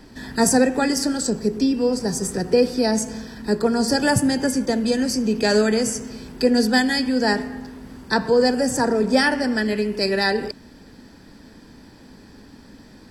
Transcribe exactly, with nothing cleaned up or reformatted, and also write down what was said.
a saber cuáles son los objetivos, las estrategias, a conocer las metas y también los indicadores que nos van a ayudar a poder desarrollar de manera integral